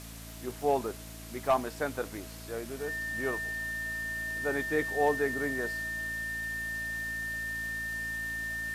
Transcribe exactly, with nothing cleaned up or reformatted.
you fold it, become a centerpiece. See how you do this? Beautiful. Then you take all the ingredients,